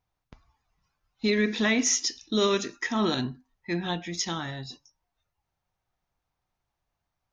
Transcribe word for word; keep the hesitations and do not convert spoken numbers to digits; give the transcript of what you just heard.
He replaced Lord Cullen, who had retired.